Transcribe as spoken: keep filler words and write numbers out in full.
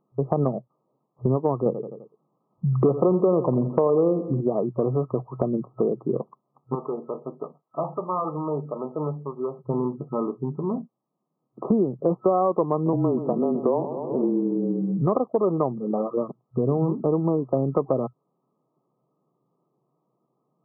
esa no, sino como que de frente me comenzó a doler y ya, y por eso es que justamente estoy aquí. Ok, perfecto. ¿Has tomado algún medicamento en estos días que han empezado los síntomas? Sí, he estado tomando un medicamento, eh, no recuerdo el nombre, la verdad, pero un, era un medicamento para